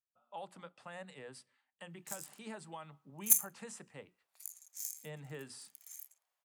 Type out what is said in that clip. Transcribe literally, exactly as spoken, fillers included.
ultimate plan is, and because he has won, we participate in his